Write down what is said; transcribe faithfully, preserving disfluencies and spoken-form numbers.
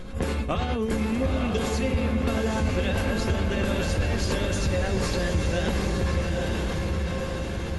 A un mundo sin palabras donde los besos se ausentan.